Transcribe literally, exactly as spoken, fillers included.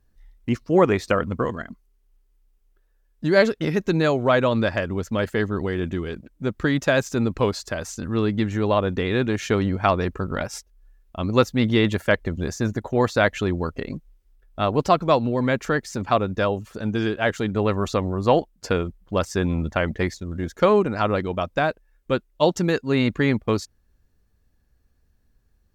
before they start in the program. You actually you hit the nail right on the head with my favorite way to do it. The pre-test and the post-test. It really gives you a lot of data to show you how they progressed. Um, it lets me gauge effectiveness. Is the course actually working? Uh, we'll talk about more metrics of how to delve and did it actually deliver some result to lessen the time it takes to reduce code and how do I go about that? But ultimately, pre and post